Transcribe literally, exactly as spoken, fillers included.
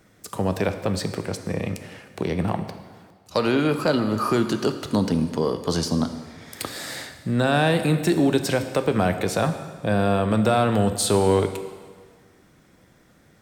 komma till rätta med sin prokrastinering på egen hand. Har du själv skjutit upp någonting på, på sistone? Nej, inte i ordets rätta bemärkelse. Men däremot så